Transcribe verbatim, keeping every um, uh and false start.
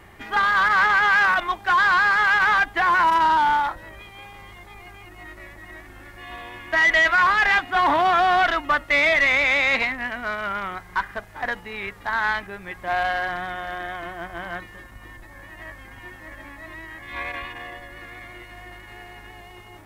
बतेरे अख्तर दी तांग मिटा